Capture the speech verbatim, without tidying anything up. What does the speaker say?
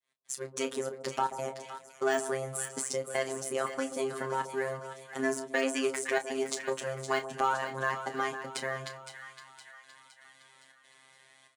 It's ridiculous to buy it. Leslie insisted that it was the only thing from my room, and those crazy extravagant children went by when I had my head turned.